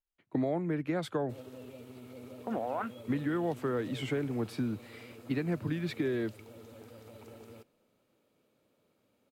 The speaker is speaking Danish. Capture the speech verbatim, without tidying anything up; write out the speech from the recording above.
Godmorgen, Mette Gjerskov. Godmorgen. Miljøordfører i Socialdemokratiet. I den her politiske